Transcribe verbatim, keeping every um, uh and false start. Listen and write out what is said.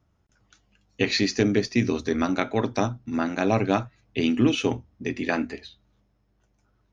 Existen vestidos de manga corta, manga larga e incluso de tirantes.